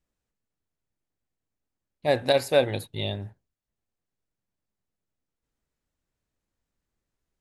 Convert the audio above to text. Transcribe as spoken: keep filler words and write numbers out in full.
Evet, ders vermiyorsun yani.